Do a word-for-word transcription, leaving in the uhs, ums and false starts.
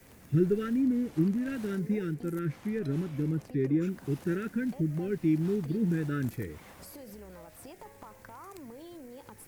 હલ્દવાની નું ઇન્દિરા ગાંધી આંતરરાષ્ટ્રીય રમતગમત સ્ટેડિયમ ઉત્તરાખંડ ફૂટબોલ ટીમનું ગૃહ મેદાન છે.